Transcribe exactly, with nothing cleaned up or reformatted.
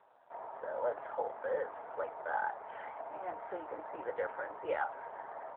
So let's hold this like that. And so you can see the difference, yeah.